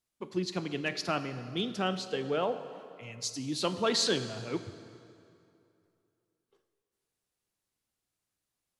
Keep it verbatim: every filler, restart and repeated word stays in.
But please come again next time, and in the meantime, stay well, and see you someplace soon, I hope.